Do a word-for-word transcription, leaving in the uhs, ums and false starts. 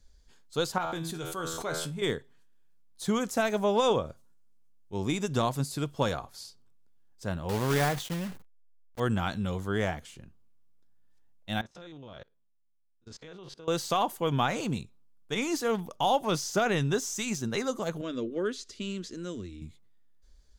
So let's hop into the first question here. Tua Tagovailoa will lead the Dolphins to the playoffs. Is that an overreaction or not an overreaction? And I tell you what, the schedule still is soft for Miami. Things are all of a sudden this season, they look like one of the worst teams in the league.